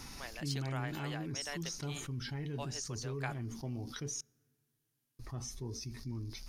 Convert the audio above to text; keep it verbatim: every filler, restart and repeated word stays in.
ไม่และเชียงรายขยายไม่ได้เต็มที่เพราะเหตุผลเดียวกัน Pastor Sigmund